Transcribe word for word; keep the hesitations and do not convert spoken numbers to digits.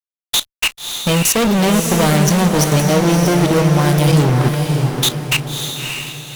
Ensiri n'ebikubanza bizinga bindi ebiri omu mwanya ahaiguru.